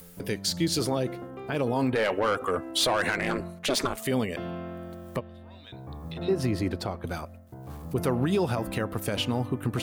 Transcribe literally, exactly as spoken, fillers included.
with excuses like, I had a long day at work, or sorry honey, I'm just not feeling it. But with Roman, it is easy to talk about. With a real healthcare professional who can